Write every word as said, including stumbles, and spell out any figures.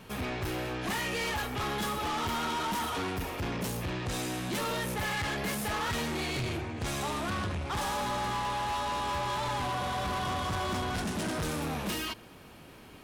Hang it up on the wall. You will stand beside me, or I'm all